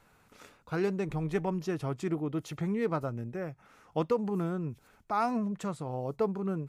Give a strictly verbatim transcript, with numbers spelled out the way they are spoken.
관련된 경제범죄 저지르고도 집행유예 받았는데 어떤 분은 빵 훔쳐서 어떤 분은